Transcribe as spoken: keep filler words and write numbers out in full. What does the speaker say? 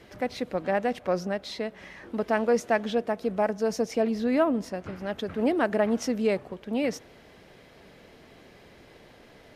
spotkać się, pogadać, poznać się, bo tango jest także takie bardzo socjalizujące, to znaczy tu nie ma granicy wieku, tu nie jest